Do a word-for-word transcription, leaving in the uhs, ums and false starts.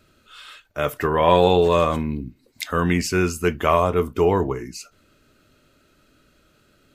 After all, um, Hermes is the god of doorways.